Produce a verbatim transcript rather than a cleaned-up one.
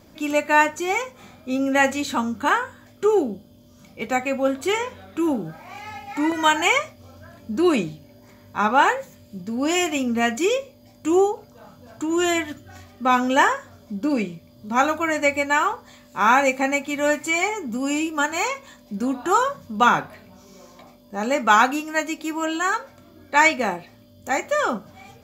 কি লেখা আছে? ইংরাজি সংখ্যা টু, এটাকে বলছে টু। টু মানে দুই। আবার দুয়ের ইংরাজি টু, টু এর বাংলা দুই। ভালো করে দেখে নাও। আর এখানে কি রয়েছে? দুই মানে দুটো বাঘ। তাহলে বাঘ ইংরাজি কি বললাম? টাইগার, তাই তো?